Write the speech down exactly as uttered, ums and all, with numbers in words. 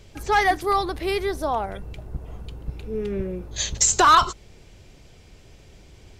Sorry, that's where all the pages are. Hmm. Stop.